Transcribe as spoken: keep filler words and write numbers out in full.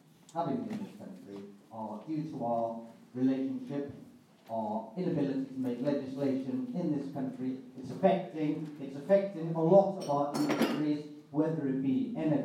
having been this country are due to our relationship, our inability to make legislation in this country. It's affecting, it's affecting a lot of our industries, whether it be energy,